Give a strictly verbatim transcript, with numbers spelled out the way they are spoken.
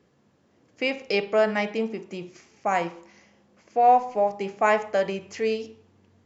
fifth April nineteen fifty five four forty five thirty three